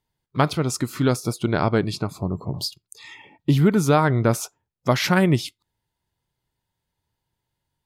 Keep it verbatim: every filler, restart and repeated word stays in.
manchmal das Gefühl hast, dass du in der Arbeit nicht nach vorne kommst. Ich würde sagen, dass wahrscheinlich